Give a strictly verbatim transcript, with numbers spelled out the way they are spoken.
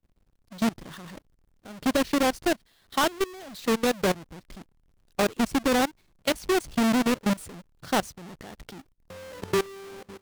जीत रहा है। अंकिता श्रीवास्तव हाल ही में ऑस्ट्रेलिया दौरे पर थी और इसी दौरान एस बी एस हिंदी ने उनसे खास मुलाकात की।